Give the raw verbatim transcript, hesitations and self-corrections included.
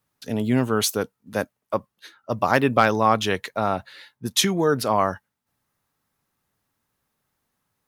in a universe that that uh, abided by logic, uh, the two words are